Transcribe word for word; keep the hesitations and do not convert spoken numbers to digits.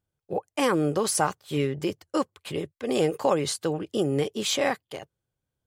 Och ändå satt Judith uppkrypen i en korgstol inne i köket.